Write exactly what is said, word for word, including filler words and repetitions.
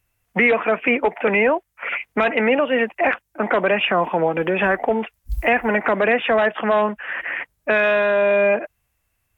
biografie op toneel. Maar inmiddels is het echt een cabaretshow geworden. Dus hij komt echt met een cabaretshow. Hij heeft gewoon... Uh,